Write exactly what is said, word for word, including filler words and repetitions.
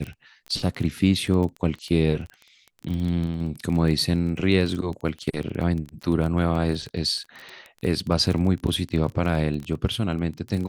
sacrificio, cualquier, mm, como dicen, riesgo, cualquier aventura nueva es, es, es, va a ser muy positiva para él. Yo personalmente tengo